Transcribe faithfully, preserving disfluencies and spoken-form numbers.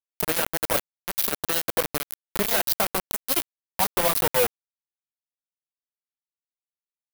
クリアしたときに、あとはその、